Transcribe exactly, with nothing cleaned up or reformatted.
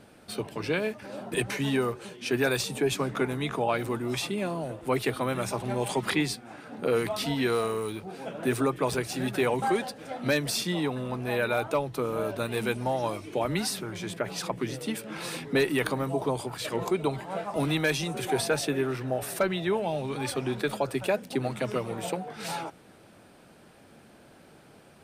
ce projet. Et puis, euh, je veux dire, la situation économique aura évolué aussi. Hein. On voit qu'il y a quand même un certain nombre d'entreprises euh, qui euh, développent leurs activités et recrutent, même si on est à l'attente euh, d'un événement euh, pour Amis, j'espère qu'il sera positif, mais il y a quand même beaucoup d'entreprises qui recrutent. Donc, on imagine, parce que ça, c'est des logements familiaux, hein, on est sur des T trois, T quatre qui manquent un peu à Montluçon.